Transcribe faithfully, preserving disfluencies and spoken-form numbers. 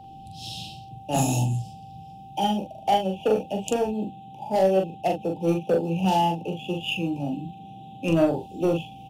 Um, and and a certain, a certain part of, of the group that we have is just human. You know, there's